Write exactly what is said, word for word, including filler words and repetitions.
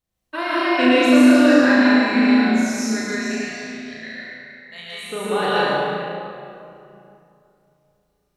Hi, thanks so much for having me. I'm super excited to be here. Thank you so much.